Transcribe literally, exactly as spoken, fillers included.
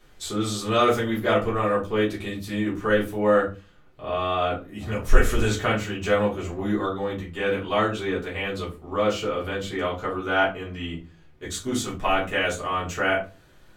So this is another thing we've got to put on our plate to continue to pray for. Uh, you know, pray for this country in general, because we are going to get it largely at the hands of Russia. Eventually, I'll cover that in the exclusive podcast on track.